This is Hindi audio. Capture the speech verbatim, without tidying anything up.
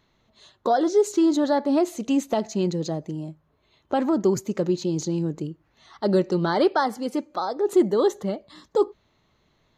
कॉलेजेस चेंज हो जाते हैं, सिटीज़ तक चेंज हो जाती हैं, पर वो दोस्ती कभी चेंज नहीं होती। अगर तुम्हारे पास भी ऐसे पागल से दोस्त है तो